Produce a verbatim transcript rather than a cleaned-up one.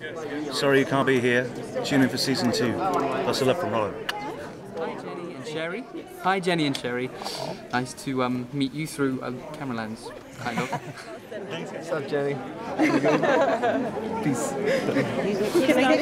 Sorry you can't be here. Tune in for season two. Lots of love from Rollo. Hi Jenny and Sherry. Hi Jenny and Sherry. Nice to um, meet you through a camera lens, kind of. What's up Jenny? Peace.